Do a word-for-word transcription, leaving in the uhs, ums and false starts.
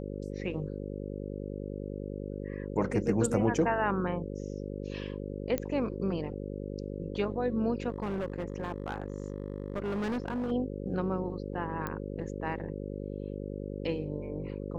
Sí. ¿Por qué Porque te si tú gusta viajas mucho? cada mes, es que, mira, yo voy mucho con lo que es La Paz. Por lo menos a mí no me gusta estar, eh,